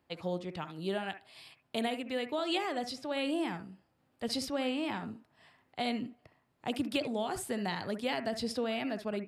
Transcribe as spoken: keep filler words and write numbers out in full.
like, hold your tongue. You don't, and I could be like, well, yeah, that's just the way I am. That's just the way I am. And I could get lost in that. Like, yeah, that's just the way I am. That's what I